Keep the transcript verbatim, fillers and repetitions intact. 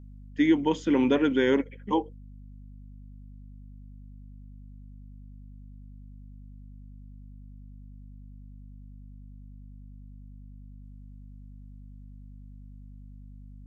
تيجي تبص لمدرب زي يورجن كلوب.